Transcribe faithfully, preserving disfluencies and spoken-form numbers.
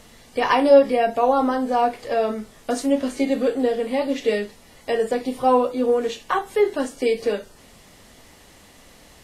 Der eine, der Bauermann sagt, ähm, was für eine Pastete wird denn darin hergestellt? Äh, da sagt die Frau ironisch, Apfelpastete.